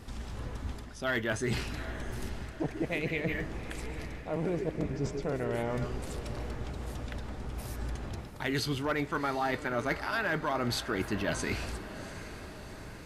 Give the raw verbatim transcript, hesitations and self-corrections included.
Sorry, Jesse. Okay. I was going to just turn around. I just was running for my life, and I was like, ah, and I brought him straight to Jesse.